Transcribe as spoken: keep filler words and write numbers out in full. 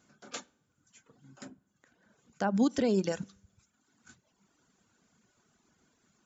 табу трейлер.